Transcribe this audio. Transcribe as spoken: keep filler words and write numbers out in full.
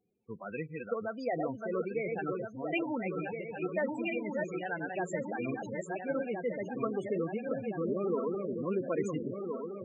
Tu padre todavía no, se lo diré esta noche. Tengo una idea. Ya si vienes a cenar a mi casa esta noche, quiero que estés aquí cuando se lo diga. No, no, no, no le parece bien.